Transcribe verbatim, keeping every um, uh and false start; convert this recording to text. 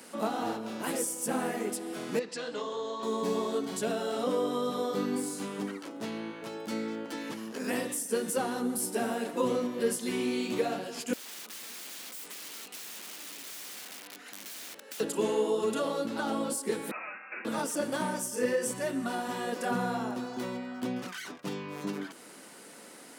Eiszeit mitten unter uns. Letzten Samstag Bundesliga bedroht und ausgefällt. Rassenass ist immer da.